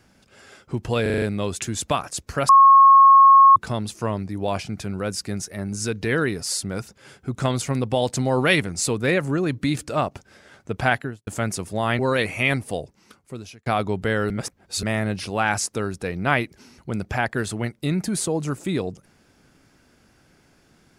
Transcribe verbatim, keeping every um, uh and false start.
who play in those two spots. Preston comes from the Washington Redskins, and Zadarius Smith, who comes from the Baltimore Ravens. So they have really beefed up the Packers' defensive line. Were a handful for the Chicago Bears managed last Thursday night when the Packers went into Soldier Field